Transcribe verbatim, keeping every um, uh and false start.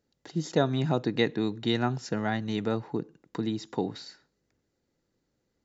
please tell me how to get to Geylang Serai Neighbourhood Police Post